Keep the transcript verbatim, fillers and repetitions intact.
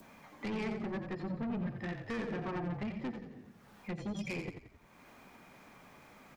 Teie ettevõttes on põhimõte, et töö peab olema tehtud ja siis käib.